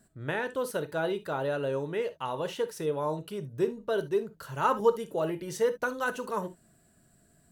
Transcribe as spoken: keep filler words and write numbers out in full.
मैं तो सरकारी कार्यालयों में आवश्यक सेवाओं की दिन पर दिन खराब होती क्वॉलिटी से तंग आ चुका हूँ।